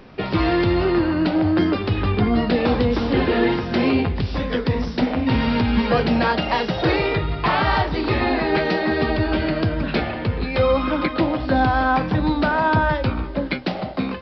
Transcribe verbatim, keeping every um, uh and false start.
Ooh, baby, sugar is sweet, sugar is sweet, but not as sweet as you. Your heart goes out to